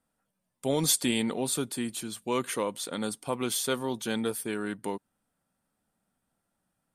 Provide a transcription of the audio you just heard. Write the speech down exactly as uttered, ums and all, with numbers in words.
Bornstein also teaches workshops and has published several gender theory books.